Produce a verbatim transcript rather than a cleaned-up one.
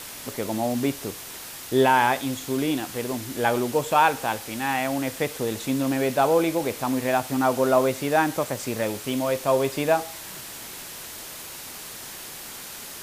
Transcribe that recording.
porque como hemos visto, la insulina, perdón, la glucosa alta al final es un efecto del síndrome metabólico que está muy relacionado con la obesidad. Entonces, si reducimos esta obesidad,